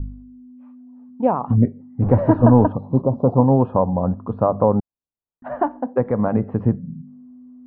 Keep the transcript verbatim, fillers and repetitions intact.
Jaa. Mikäs se sun uusi, mikäs se sun uusi homma on nyt, kun sä oot on tekemään itsesi